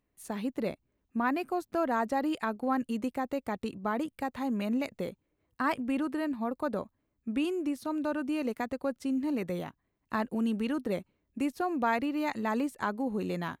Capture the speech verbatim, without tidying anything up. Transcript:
ᱥᱟᱹᱦᱤᱛᱨᱮ ᱢᱟᱱᱮᱠᱥ ᱫᱚ ᱨᱟᱡᱽᱟᱹᱨᱤ ᱟᱹᱜᱩᱣᱟᱹᱱ ᱤᱫᱤᱠᱟᱛᱮ ᱠᱟᱴᱤᱪ ᱵᱟᱹᱲᱤᱡ ᱠᱟᱛᱷᱟᱭ ᱢᱮᱱᱞᱮᱫ ᱛᱮ ᱟᱡ ᱵᱤᱨᱩᱫᱽ ᱨᱮᱱ ᱦᱚᱲ ᱠᱚᱫᱚ ᱵᱤᱱ ᱫᱤᱥᱚᱢ ᱫᱚᱨᱚᱫᱤᱭᱟᱹ ᱞᱮᱠᱟᱛᱮᱠᱚ ᱪᱤᱱᱦᱟᱹ ᱞᱮᱫᱮᱭᱟ ᱟᱨ ᱩᱱᱤ ᱵᱤᱨᱩᱫᱽ ᱨᱮ ᱫᱤᱥᱚᱢ ᱵᱟᱹᱭᱨᱤ ᱨᱮᱭᱟᱜ ᱞᱟᱹᱞᱤᱥ ᱟᱹᱜᱩ ᱦᱩᱭ ᱞᱮᱱᱟ ᱾